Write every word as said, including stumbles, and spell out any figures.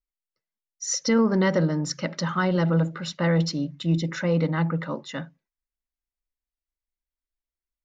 Still the Netherlands kept a high level of prosperity due to trade and agriculture.